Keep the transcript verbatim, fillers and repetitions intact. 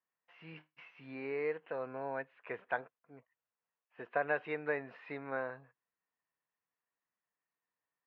Sí, cierto, no, es que están, se están haciendo encima.